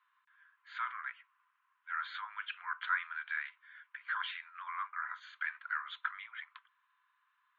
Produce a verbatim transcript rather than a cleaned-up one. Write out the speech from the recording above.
Suddenly, there is so much more time in a day because she no longer has to spend hours commuting.